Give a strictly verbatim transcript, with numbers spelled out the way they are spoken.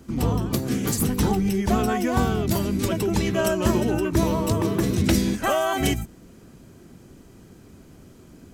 Esta comida la llaman la comida la dolma.